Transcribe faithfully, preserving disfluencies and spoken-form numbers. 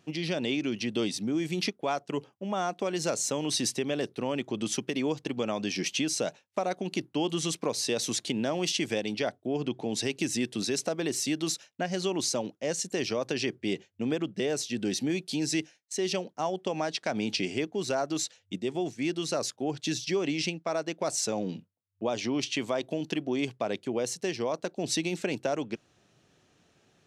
de janeiro de dois mil e vinte e quatro, uma atualização no sistema eletrônico do Superior Tribunal de Justiça fará com que todos os processos que não estiverem de acordo com os requisitos estabelecidos na Resolução S T J G P número dez de dois mil e quinze sejam automaticamente recusados e devolvidos às cortes de origem para adequação. O ajuste vai contribuir para que o S T J consiga enfrentar o